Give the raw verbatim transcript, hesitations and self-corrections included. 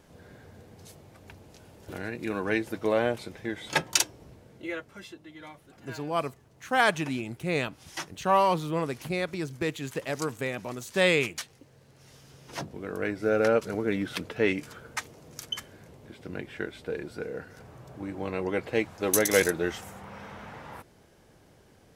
Alright, you want to raise the glass, and here's... You gotta push it to get off the tab. There's a lot of tragedy in camp, and Charles is one of the campiest bitches to ever vamp on the stage. We're gonna raise that up, and we're gonna use some tape just to make sure it stays there. We wanna, we're gonna take the regulator. There's